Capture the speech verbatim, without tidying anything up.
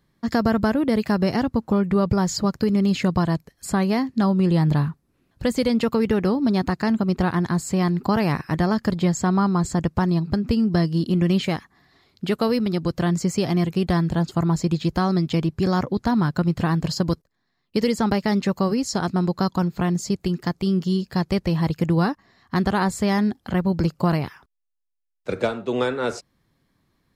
Kabar baru dari K B R pukul dua belas waktu Indonesia Barat. Saya Naomi Liandra. Presiden Joko Widodo menyatakan kemitraan ASEAN Korea adalah kerjasama masa depan yang penting bagi Indonesia. Jokowi menyebut transisi energi dan transformasi digital menjadi pilar utama kemitraan tersebut. Itu disampaikan Jokowi saat membuka konferensi tingkat tinggi K T T hari kedua antara ASEAN Republik Korea. Tergantungan ASEAN